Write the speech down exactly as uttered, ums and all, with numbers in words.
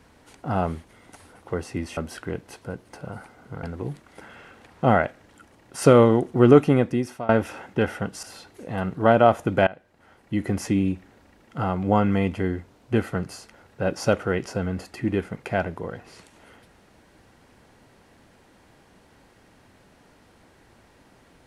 Um, of course, he's subscript, but uh, randable. All right, so we're looking at these five differences, and right off the bat, you can see um, one major difference that separates them into two different categories.